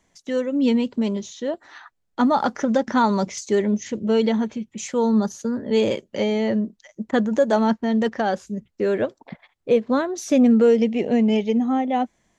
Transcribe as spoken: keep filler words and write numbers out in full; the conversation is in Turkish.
istiyorum yemek menüsü. Ama akılda kalmak istiyorum. Şu böyle hafif bir şey olmasın ve e, tadı da damaklarında kalsın istiyorum. E, var mı senin böyle bir önerin? Hala